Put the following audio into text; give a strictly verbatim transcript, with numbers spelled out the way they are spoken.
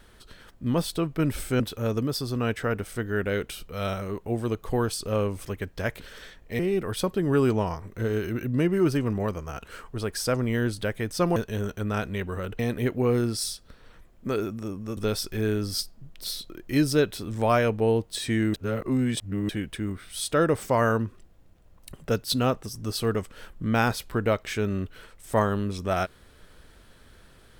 Must have been filmed. Uh, the missus and I tried to figure it out uh, over the course of like a decade or something really long. Uh, maybe it was even more than that. It was like seven years, decade, somewhere in, in that neighborhood. And it was the, the, the this is is it viable to uh, to to start a farm that's not the, the sort of mass production farms that